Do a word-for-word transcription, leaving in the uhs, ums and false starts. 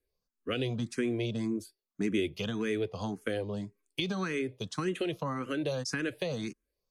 running between meetings, maybe a getaway with the whole family. Either way, the twenty twenty-four Hyundai Santa Fe